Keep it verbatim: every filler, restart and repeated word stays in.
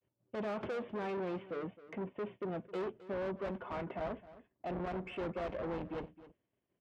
It offers nine races, consisting of eight thoroughbred contests and one purebred Arabian.